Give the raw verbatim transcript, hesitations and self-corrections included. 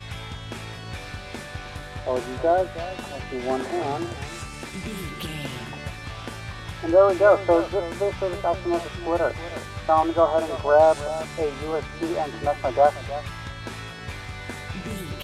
Apologies guys, actually one hand. And there we go, so this is basically just acting like a splitter. So I'm going to go ahead and grab a U S B and connect my deck.